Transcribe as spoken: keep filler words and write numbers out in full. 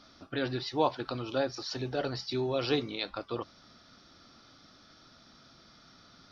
Прежде всего, Африка нуждается в солидарности и уважении, которых